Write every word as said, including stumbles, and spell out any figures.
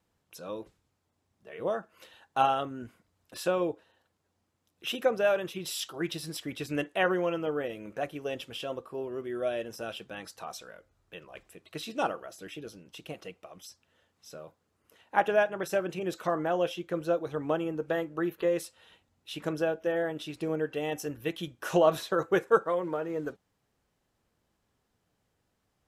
So there you are. Um, so she comes out and she screeches and screeches, and then everyone in the ring, Becky Lynch, Michelle McCool, Ruby Riott, and Sasha Banks, toss her out in like fifty, because she's not a wrestler. She doesn't, she can't take bumps. So after that, number seventeen is Carmella. She comes out with her Money in the Bank briefcase. She comes out there and she's doing her dance, and Vicky clubs her with her own Money in the